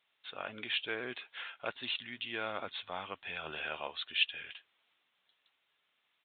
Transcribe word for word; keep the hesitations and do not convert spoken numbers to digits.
So eingestellt hat sich Lydia als wahre Perle herausgestellt.